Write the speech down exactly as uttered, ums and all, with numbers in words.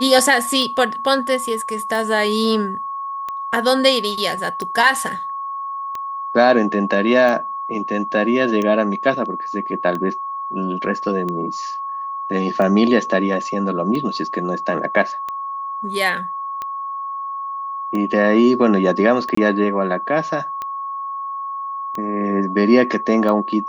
Y, o sea, sí, por- ponte si es que estás ahí, ¿a dónde irías? ¿A tu casa? Claro, intentaría, intentaría llegar a mi casa porque sé que tal vez el resto de mis, de mi familia estaría haciendo lo mismo si es que no está en la casa. Ya. Y de ahí, bueno, ya digamos que ya llego a la casa, eh, vería que tenga un kit